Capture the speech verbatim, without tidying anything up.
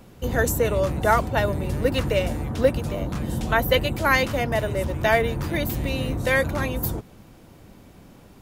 Her settled. Don't play with me. Look at that. Look at that. My second client came at eleven thirty. Crispy. Third client